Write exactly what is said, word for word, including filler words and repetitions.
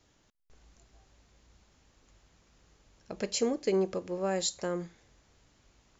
а почему ты не побываешь там